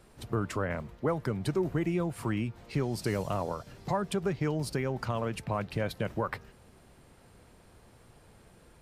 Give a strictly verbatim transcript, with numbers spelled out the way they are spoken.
Bertram. Welcome to the Radio Free Hillsdale Hour, part of the Hillsdale College Podcast Network.